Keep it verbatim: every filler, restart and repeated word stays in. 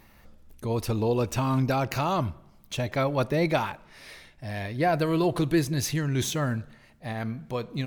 Go to lola tong dot com. Check out what they got. Uh, yeah, they're a local business here in Lucerne, um, but you know.